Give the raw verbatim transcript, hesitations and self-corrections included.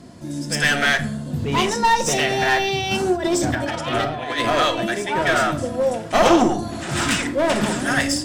Stand back. Please. Stand back. What is it? Wait, oh, I think, uh... Oh! Oh, nice.